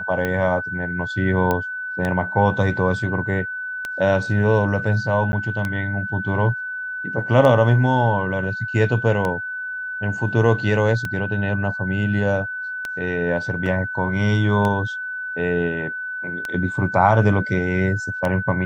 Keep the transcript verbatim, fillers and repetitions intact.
pareja, tener unos hijos, tener mascotas y todo eso. Yo creo que ha sido, lo he pensado mucho también en un futuro. Y pues claro, ahora mismo la verdad estoy quieto, pero en un futuro quiero eso, quiero tener una familia, eh, hacer viajes con ellos, eh, eh, disfrutar de lo que es estar en familia.